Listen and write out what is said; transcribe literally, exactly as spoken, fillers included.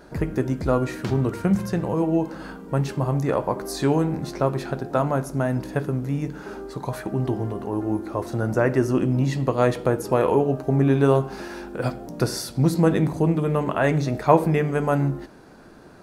Kriegt er die, glaube ich, für hundertfünfzehn Euro. Manchmal haben die auch Aktionen. Ich glaube, ich hatte damals meinen F M V sogar für unter hundert Euro gekauft. Und dann seid ihr so im Nischenbereich bei zwei Euro pro Milliliter. Das muss man im Grunde genommen eigentlich in Kauf nehmen, wenn man